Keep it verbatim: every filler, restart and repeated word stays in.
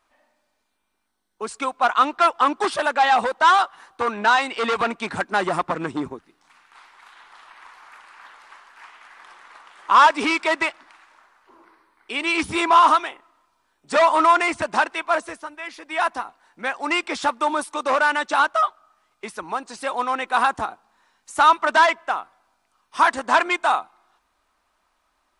उसके ऊपर अंक अंकुश लगाया होता तो नाइन इलेवन की घटना यहां पर नहीं होती। आज ही के दिन इन्हीं इसी माह में जो उन्होंने इस धरती पर से संदेश दिया था, मैं उन्हीं के शब्दों में इसको दोहराना चाहता हूं। इस मंच से उन्होंने कहा था, सांप्रदायिकता, हठ धर्मिता